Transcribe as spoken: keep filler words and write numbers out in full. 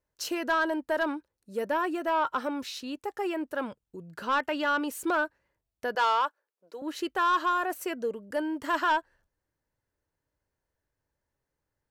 उच्छेदानन्तरं यदा यदा अहं शीतकयन्त्रम् उद्घाटयामि स्म तदा दूषिताहारस्य दुर्गन्धः